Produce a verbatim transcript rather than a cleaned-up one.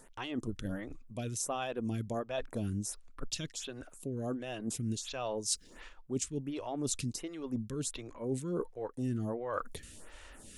I am preparing, by the side of my barbette guns, protection for our men from the shells, which will be almost continually bursting over or in our work.